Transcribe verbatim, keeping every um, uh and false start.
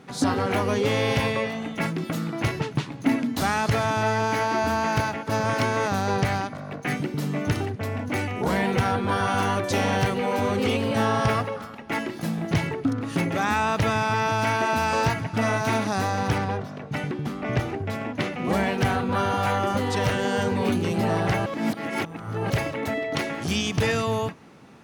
Sana logoye Baba. When I'm out and morning up Baba. When I'm out and morning up Ye bill